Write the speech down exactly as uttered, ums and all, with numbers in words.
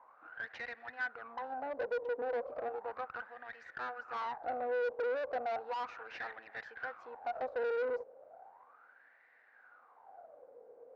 ceremonia de mâine de decenire a titlului de doctor honoris causa unui prieten al Iașului și al Universității, profesorul